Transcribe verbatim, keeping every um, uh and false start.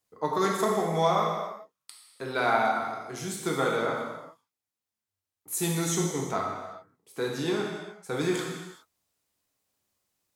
Encore une fois, pour moi, la juste valeur, c'est une notion comptable. C'est-à-dire, ça veut dire